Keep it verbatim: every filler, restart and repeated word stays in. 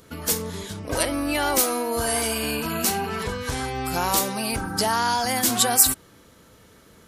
When you're away, call me darling, just